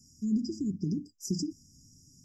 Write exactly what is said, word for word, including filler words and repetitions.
Sağdaki farklılık seçim